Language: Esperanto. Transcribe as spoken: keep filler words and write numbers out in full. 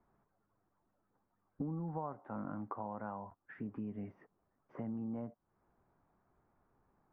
Unu vorton ankoraŭ, ŝi diris, se mi ne